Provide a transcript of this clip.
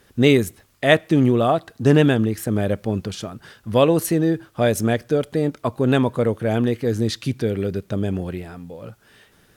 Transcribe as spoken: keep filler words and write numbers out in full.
Nézd, ettünk nyulat, de nem emlékszem erre pontosan. Valószínű, ha ez megtörtént, akkor nem akarok rá emlékezni, és kitörlődött a memóriámból.